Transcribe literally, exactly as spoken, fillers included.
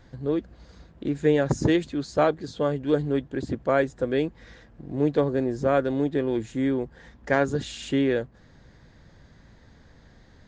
noite, e vem a sexta e o sábado, que são as duas noites principais também, muito organizada, muito elogio, casa cheia.